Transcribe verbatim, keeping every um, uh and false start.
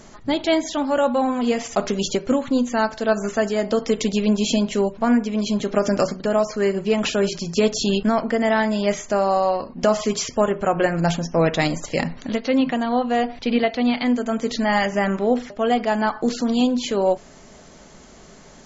Najczęstszą chorobą jest oczywiście próchnica, która w zasadzie dotyczy dziewięćdziesiąt, ponad dziewięćdziesiąt procent osób dorosłych, większość dzieci. No generalnie jest to dosyć spory problem w naszym społeczeństwie. Leczenie kanałowe, czyli leczenie endodontyczne zębów, polega na usunięciu